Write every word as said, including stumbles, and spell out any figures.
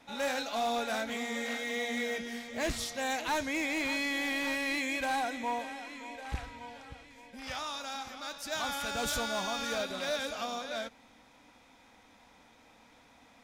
للعالمین. عشق امیر المؤمنین یا رحمت صدا شما ها بیاد للعالمین.